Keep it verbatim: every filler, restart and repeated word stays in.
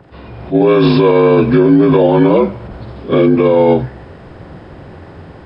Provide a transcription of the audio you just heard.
who has uh, given me the honor, and uh,